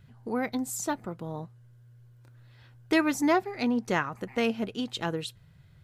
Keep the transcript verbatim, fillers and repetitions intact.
were inseparable. There was never any doubt that they had each other's